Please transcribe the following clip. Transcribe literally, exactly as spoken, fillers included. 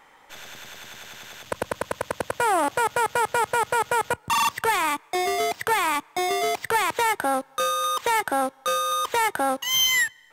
Square, square, circle, circle, circle.